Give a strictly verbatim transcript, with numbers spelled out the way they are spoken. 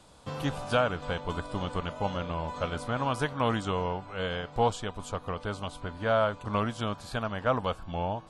Keith Jarrett θα υποδεχτούμε τον επόμενο καλεσμένο μας. Δεν γνωρίζω ε, πόσοι από τους ακροατές μας, παιδιά, γνωρίζουν ότι σε ένα μεγάλο βαθμό